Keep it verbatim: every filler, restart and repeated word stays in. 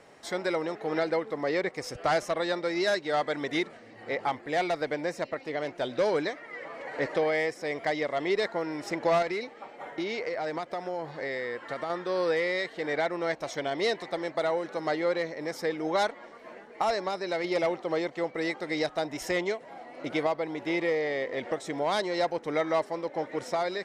De la Unión Comunal de Adultos Mayores que se está desarrollando hoy día y que va a permitir eh, ampliar las dependencias prácticamente al doble. Esto es en calle Ramírez con cinco de abril y eh, además estamos eh, tratando de generar unos estacionamientos también para adultos mayores en ese lugar, además de la Villa del Adulto Mayor, que es un proyecto que ya está en diseño y que va a permitir eh, el próximo año ya postularlo a fondos concursables.